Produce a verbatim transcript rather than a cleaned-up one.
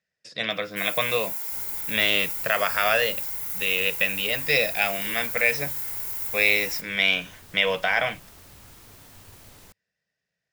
En lo personal, cuando me trabajaba de, de dependiente a una empresa, pues me, me botaron.